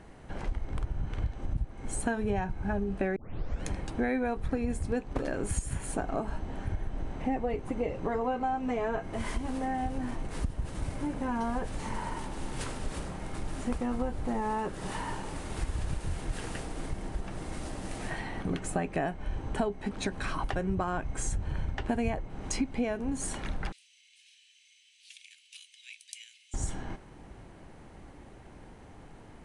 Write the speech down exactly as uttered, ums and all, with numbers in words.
So yeah, I'm very, very well pleased with this. So can't wait to get rolling on that. And then I got to go with that. It looks like a Toe Picture coffin box, but I got two pins.